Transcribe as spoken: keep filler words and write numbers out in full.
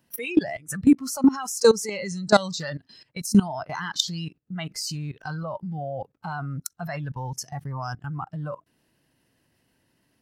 feelings, and people somehow still see it as indulgent. It's not. It actually makes you a lot more um, available to everyone and a lot